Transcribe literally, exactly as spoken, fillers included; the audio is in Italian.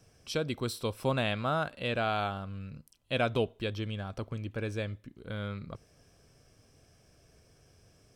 C di questo fonema era, era doppia geminata, quindi per esempio... Eh,